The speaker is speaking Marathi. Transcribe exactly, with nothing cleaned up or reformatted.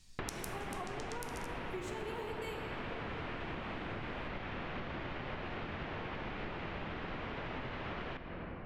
विषारी आहे ते.